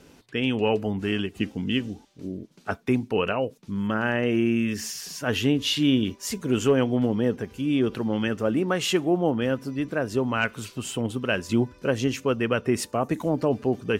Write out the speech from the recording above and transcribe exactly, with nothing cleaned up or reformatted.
Tem o álbum dele aqui comigo, o Atemporal, mas a gente se cruzou em algum momento aqui, outro momento ali, mas chegou o momento de trazer o Marcos para os Sons do Brasil, para a gente poder bater esse papo e contar um pouco da,